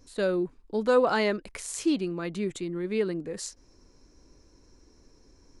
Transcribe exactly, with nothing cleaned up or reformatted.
So, although I am exceeding my duty in revealing this,